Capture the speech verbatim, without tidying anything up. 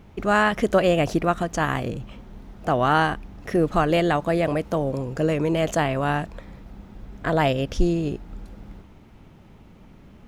คิดว่าคือตัวเองอะคิดว่าเข้าใจแต่ว่าคือพอเล่นเราก็ยังไม่ตรงก็เลยไม่แน่ใจว่าอะไรที่